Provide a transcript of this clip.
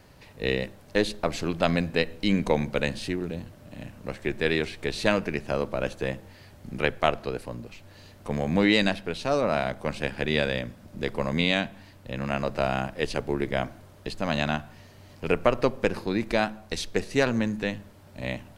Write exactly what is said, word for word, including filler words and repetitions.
Eh, es absolutamente incomprensible eh, los criterios que se han utilizado para este reparto de fondos. Como muy bien ha expresado la Consejería de, de Economía en una nota hecha pública esta mañana, el reparto perjudica especialmente eh,